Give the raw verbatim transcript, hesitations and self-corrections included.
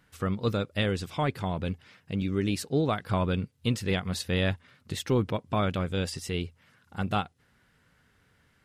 from other areas of high carbon, and you release all that carbon into the atmosphere, destroy bi- biodiversity, and that